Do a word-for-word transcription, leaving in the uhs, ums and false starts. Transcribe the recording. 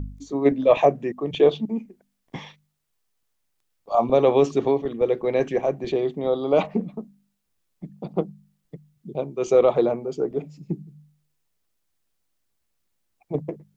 اسود لو حد يكون شافني. عمال ابص فوق في البلكونات في حد شايفني ولا لا. الهندسه راح الهندسه جه.